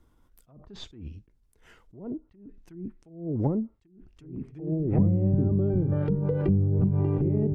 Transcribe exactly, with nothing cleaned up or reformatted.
Up to speed. One, two, three, four, one, two, three, four, one, two.